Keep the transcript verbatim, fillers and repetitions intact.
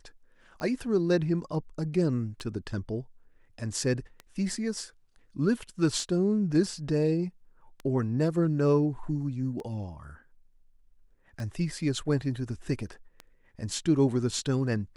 Aethra led him up again to the temple, and said, Theseus, lift the stone this day, or never know who you are. And Theseus went into the thicket, and stood over the stone, and